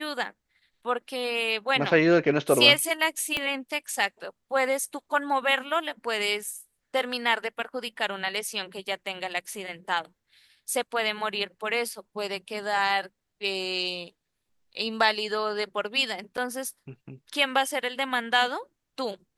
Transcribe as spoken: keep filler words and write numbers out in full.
ayuda, porque, Más bueno, ayuda que no si estorba. es el accidente exacto, puedes tú conmoverlo, le puedes terminar de perjudicar una lesión que ya tenga el accidentado. Se puede morir por eso, puede quedar eh, inválido de por vida. Entonces, Ujú. ¿quién va a ser el demandado? Tú.